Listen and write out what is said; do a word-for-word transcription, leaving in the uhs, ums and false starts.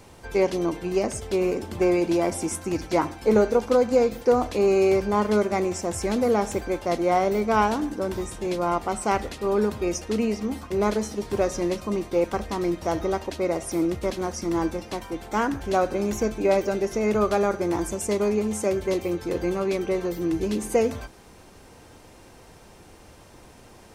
tecnoguías que debería existir ya. El otro proyecto es la reorganización de la Secretaría Delegada, donde se va a pasar todo lo que es turismo, la reestructuración del Comité Departamental de la Cooperación Internacional del Caquetá. La otra iniciativa es donde se deroga la Ordenanza cero dieciséis del veintidós de noviembre de dos mil dieciséis,